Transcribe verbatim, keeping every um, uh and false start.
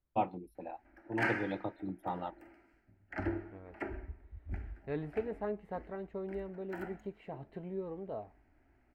vardı mesela. Ona da böyle katılım sağlardı. Evet. Ya lisede sanki satranç oynayan böyle bir iki kişi hatırlıyorum da